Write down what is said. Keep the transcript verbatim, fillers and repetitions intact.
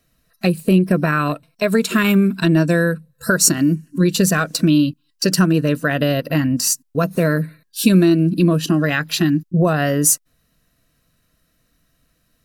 I think about every time another person reaches out to me to tell me they've read it and what their human emotional reaction was.